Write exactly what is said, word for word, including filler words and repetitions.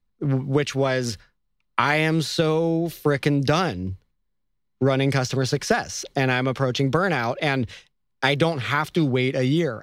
which was, I am so frickin' done running customer success and I'm approaching burnout and I don't have to wait a year.